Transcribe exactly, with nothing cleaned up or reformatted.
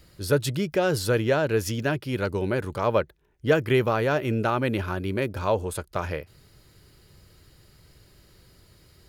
زچگی کا ذریعہ ریزینہ کی رگوں میں رکاوٹ یا گریوا یا اندام نہانی میں گھاؤ ہو سکتا ہے۔